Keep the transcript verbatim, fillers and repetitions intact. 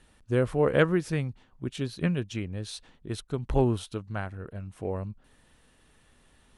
Therefore, everything which is in a genus is composed of matter and form.